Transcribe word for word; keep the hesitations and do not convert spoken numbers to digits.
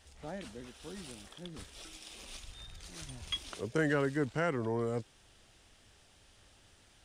I had a bigger freeze on too. That thing got a good pattern on it.